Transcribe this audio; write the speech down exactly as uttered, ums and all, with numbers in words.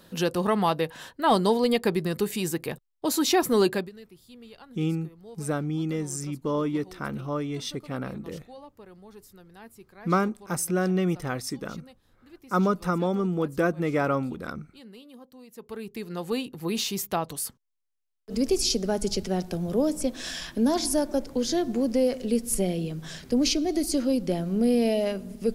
бюджету громади на оновлення кабінету фізики. Осучаснили кабінети хімії, англійської мови. این زمین زیبای تنهای شکننده. من اصلا نمی ترسیدم. اما تمام مدت نگران بودم. І нині готується перейти в новий вищий статус. У дві тисячі двадцять четвертому році наш заклад уже буде ліцеєм, тому що ми до цього йдемо. Ми